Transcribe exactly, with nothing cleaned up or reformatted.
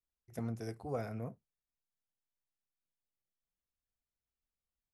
directamente de Cuba, ¿no?